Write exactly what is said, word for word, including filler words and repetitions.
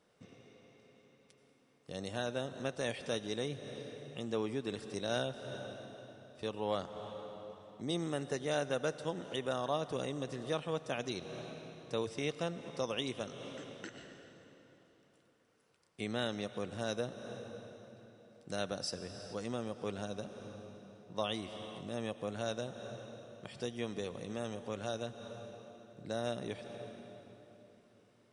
يعني هذا متى يحتاج إليه؟ عند وجود الاختلاف في الرواة ممن تجاذبتهم عبارات أئمة الجرح والتعديل توثيقا وتضعيفا. إمام يقول هذا لا بأس به، وإمام يقول هذا ضعيف، إمام يقول هذا محتج به، وإمام يقول هذا لا يحتج